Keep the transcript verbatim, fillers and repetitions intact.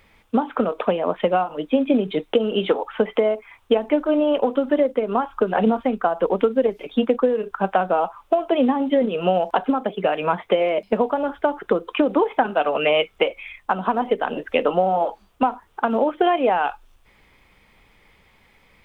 マスクの問い合わせがいちにちにじゅっけん以上、そして薬局に訪れてマスクありませんかと訪れて聞いてくれる方が本当に何十人も集まった日がありまして、で他のスタッフと今日どうしたんだろうねってあの話してたんですけども、まあ、あのオーストラリア